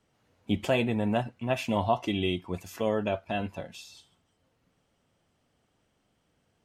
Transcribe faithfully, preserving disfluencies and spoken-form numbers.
He played in the Na- National Hockey League with the Florida Panthers.